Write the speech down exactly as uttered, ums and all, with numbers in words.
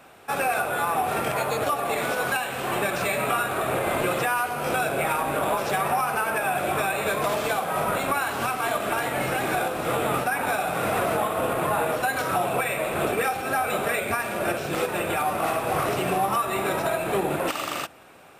它的啊这个重点是在你的前端有加色条，强化它的一个一个功用。另外，它还有开三个三个三个孔位，主要是让你可以看你的齿轮的咬合以及磨耗的一个程度。